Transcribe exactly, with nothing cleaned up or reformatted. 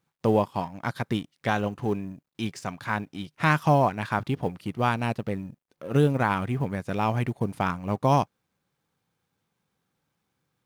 ตัวของอคติการลงทุนอีกสำคัญอีกห้าข้อนะครับที่ผมคิดว่าน่าจะเป็นเรื่องราวที่ผมอยากจะเล่าให้ทุกคนฟังแล้วก็